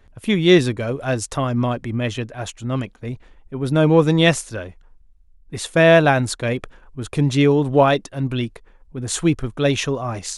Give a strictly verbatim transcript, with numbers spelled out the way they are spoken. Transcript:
A few years ago, as time might be measured astronomically, it was no more than yesterday. This fair landscape was congealed white and bleak with a sweep of glacial ice,